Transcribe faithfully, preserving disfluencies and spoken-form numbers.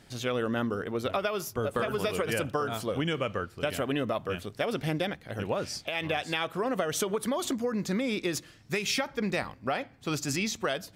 necessarily remember. It was oh that was bird, that bird was that's right. It's yeah. a bird uh, flu. We knew about bird flu. That's yeah. right. We knew about bird yeah. flu. That was a pandemic. I heard it was. And it was. Uh, now coronavirus. So what's most important to me is they shut them down, right? So this disease spreads.